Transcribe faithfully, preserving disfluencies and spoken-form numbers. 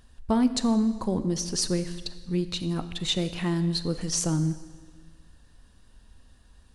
"Bye, Tom," called Mister Swift, reaching up to shake hands with his son.